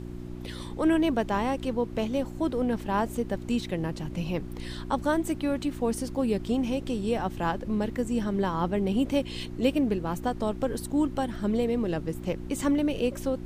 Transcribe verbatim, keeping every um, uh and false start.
उन्होंने बताया कि वो पहले खुद उन अफराद से तफ्तीश करना चाहते हैं। अफगान सिक्योरिटी फोर्सेस को यकीन है कि ये अफराद मरकजी हमला आवर नहीं थे, लेकिन बिलवास्ता तौर पर स्कूल पर हमले में मुलव्विस थे। इस हमले में एक सौ